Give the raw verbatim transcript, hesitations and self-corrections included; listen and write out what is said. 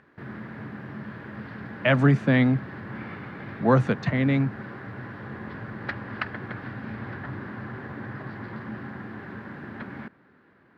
everything worth attaining